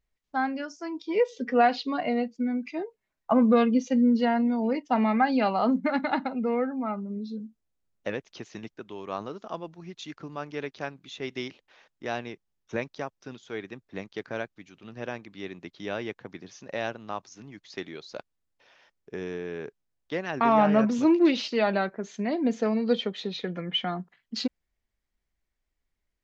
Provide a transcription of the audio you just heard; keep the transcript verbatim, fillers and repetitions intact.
Sen diyorsun ki sıkılaşma evet mümkün ama bölgesel incelme olayı tamamen yalan. Doğru mu anlamışım? Evet, kesinlikle doğru anladın ama bu hiç yıkılman gereken bir şey değil. Yani plank yaptığını söyledim. Plank yakarak vücudunun herhangi bir yerindeki yağı yakabilirsin eğer nabzın yükseliyorsa. Ee, Genelde yağ Aa, yakmak nabzın bu için işle alakası ne? Mesela onu da çok şaşırdım şu an.